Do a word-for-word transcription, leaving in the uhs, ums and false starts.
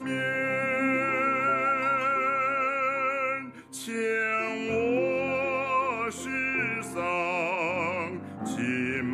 牵我失丧。